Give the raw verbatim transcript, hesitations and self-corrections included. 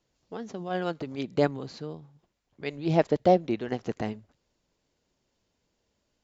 Once a while want to meet them also. When we have the time, they don't have the time.